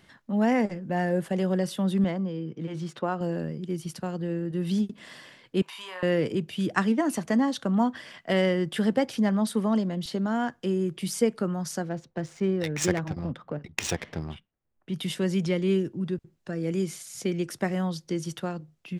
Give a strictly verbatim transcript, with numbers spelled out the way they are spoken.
Ouais, bah, euh, enfin, les relations humaines et, et les histoires, euh, et les histoires de, de vie. Et puis, euh, et puis, arrivé à un certain âge, comme moi, euh, tu répètes finalement souvent les mêmes schémas et tu sais comment ça va se passer euh, dès la Exactement, rencontre, quoi. exactement. Puis tu choisis d'y aller ou de pas y aller. C'est l'expérience des histoires du